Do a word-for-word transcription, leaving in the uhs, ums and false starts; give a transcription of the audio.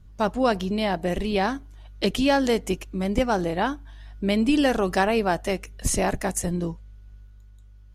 Papua Ginea Berria ekialdetik mendebaldera mendilerro garai batek zeharkatzen du.